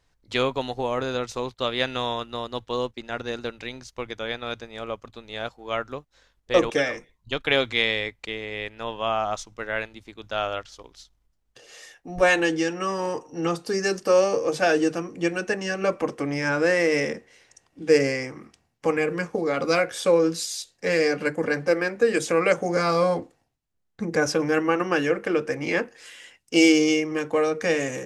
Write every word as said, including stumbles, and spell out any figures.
Yo como jugador de Dark Souls todavía no, no, no puedo opinar de Elden Rings porque todavía no he tenido la oportunidad de jugarlo. Pero Ok. bueno, yo creo que, que no va a superar en dificultad a Dark Souls. Bueno, yo no, no estoy del todo, o sea, yo, tam- yo no he tenido la oportunidad de, de ponerme a jugar Dark Souls eh, recurrentemente. Yo solo lo he jugado en casa de un hermano mayor que lo tenía y me acuerdo que